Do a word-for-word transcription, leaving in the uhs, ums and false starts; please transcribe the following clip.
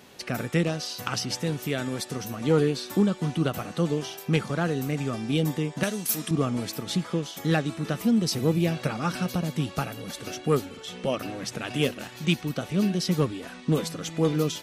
Carreteras, asistencia a nuestros mayores, una cultura para todos, mejorar el medio ambiente, dar un futuro a nuestros hijos. La Diputación de Segovia trabaja para ti, para nuestros pueblos, por nuestra tierra. Diputación de Segovia, nuestros pueblos.